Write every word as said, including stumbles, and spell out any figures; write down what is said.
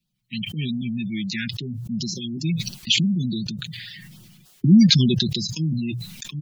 egy olyan nagy nevű gyártó, mint az Audi, és mit gondoltok? Mit hallgatott az Audi